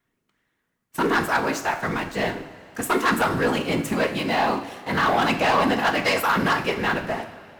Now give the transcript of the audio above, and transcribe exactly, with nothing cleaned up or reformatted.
Sometimes I wish that for my gym, because sometimes I'm really into it, you know, and I want to go, and then other days I'm not getting out of bed.